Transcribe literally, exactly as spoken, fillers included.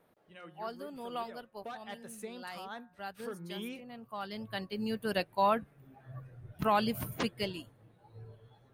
You know, although no longer performing at the same live, time, brothers Justin me, and Colin continue to record prolifically.